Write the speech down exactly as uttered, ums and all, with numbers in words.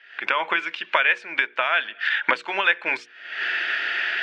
Então é uma coisa que parece um detalhe, mas como ela é... Cons...